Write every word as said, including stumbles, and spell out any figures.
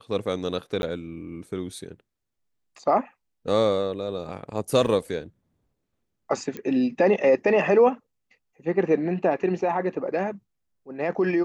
خطر فعلا ان انا اخترع الفلوس يعني. صح. اه لا لا هتصرف يعني. اصل في التاني التانية حلوه، في فكره ان انت هترمي اي حاجه تبقى ذهب، وان هي كل